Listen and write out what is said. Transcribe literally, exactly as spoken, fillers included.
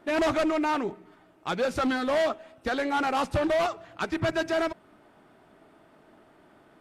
నేను ఒకనున్నాను. అదే సమయంలో తెలంగాణ రాష్ట్రంలో అతిపెద్ద జనం